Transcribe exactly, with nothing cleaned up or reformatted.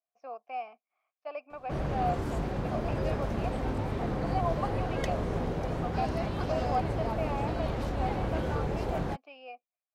ऐसे होते हैं। चल एक मैं क्वेश्चन देखो टीचर बोलती है तुमने होमवर्क क्यों नहीं किया? तो कहते हैं अगर वो अच्छे से आया है तो घर का काम भी करना चाहिए।